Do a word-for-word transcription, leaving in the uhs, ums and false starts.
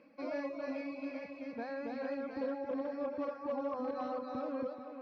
मैं